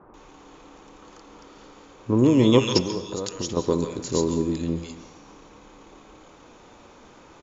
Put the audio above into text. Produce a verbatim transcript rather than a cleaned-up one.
Ну, мне немножко было страшно знакомиться с новыми людьми.